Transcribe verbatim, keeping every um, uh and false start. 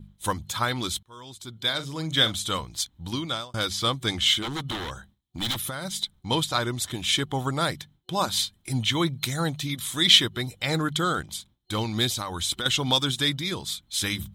From timeless pearls to dazzling gemstones, Blue Nile has something she'll adore. Need it fast? Most items can ship overnight. Plus, enjoy guaranteed free shipping and returns. Don't miss our special Mother's Day deals. Save